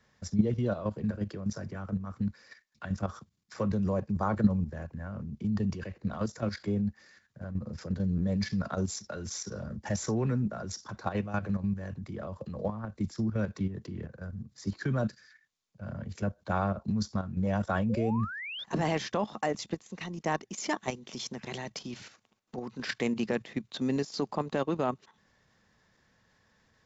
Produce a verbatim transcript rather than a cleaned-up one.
was wir hier auch in der Region seit Jahren machen, einfach von den Leuten wahrgenommen werden, ja, in den direkten Austausch gehen, ähm, von den Menschen als, als äh, Personen, als Partei wahrgenommen werden, die auch ein Ohr hat, die zuhört, die, die ähm, sich kümmert. Äh, ich glaube, da muss man mehr reingehen. Aber Herr Stoch als Spitzenkandidat ist ja eigentlich ein relativ bodenständiger Typ, zumindest so kommt er rüber.